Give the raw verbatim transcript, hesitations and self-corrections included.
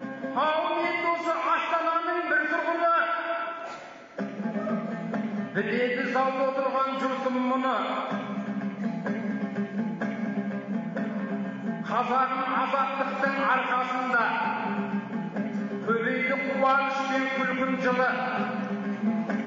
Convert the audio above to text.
Қауым осы Астананың бір тұрғыны. Біледі залда отырған жұртым мұны. Қазағым азаттықтың арқасында көбейді қуаныш пен күлкін жылы.